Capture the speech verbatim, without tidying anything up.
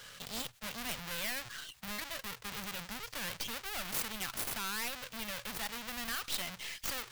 even where? Where the, is it a booth or a table? Are we sitting outside? You know, is that even an option? So